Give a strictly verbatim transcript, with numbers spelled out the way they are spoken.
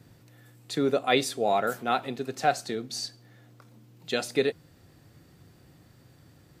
to the ice water, not into the test tubes. Just get it